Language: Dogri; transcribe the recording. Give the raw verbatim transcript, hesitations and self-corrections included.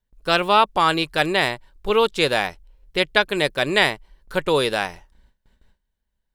करवा पानी कन्नै भरोचे दा ऐ ते ढक्कनै कन्नै खटोए दा ऐ।